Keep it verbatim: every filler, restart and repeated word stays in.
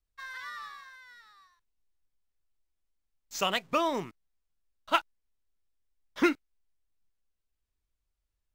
Sonic Boom!